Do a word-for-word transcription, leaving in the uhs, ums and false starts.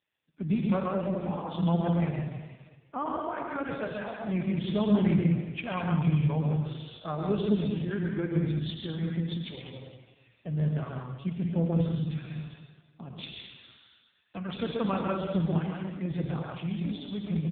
Di pa small man. Oh my goodness, that's helped me through so many challenging moments. Uh, listen and hear the good news, experience the joy, and then uh, keep your focus on Jesus. Number six on my list of life is about Jesus. We can